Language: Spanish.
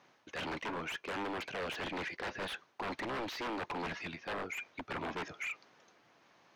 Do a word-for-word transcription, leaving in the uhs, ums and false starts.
alternativos que han demostrado ser ineficaces continúan siendo comercializados y promovidos.